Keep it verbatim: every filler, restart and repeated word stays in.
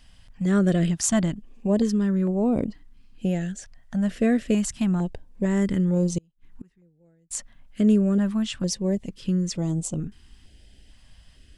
"Now that I have said it, what is my reward?" he asked, and the fair face came up, red and rosy, with rewards, any one of which was worth a king's ransom.